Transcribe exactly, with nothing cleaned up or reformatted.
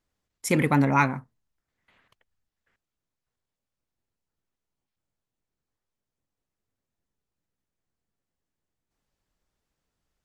siempre y cuando lo haga.